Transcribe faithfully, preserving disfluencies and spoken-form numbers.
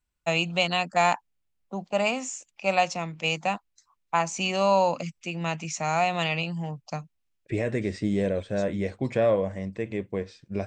David, ven acá. ¿Tú crees que la champeta ha sido estigmatizada de manera injusta? Fíjate que sí era, o sea, y he escuchado a gente que pues la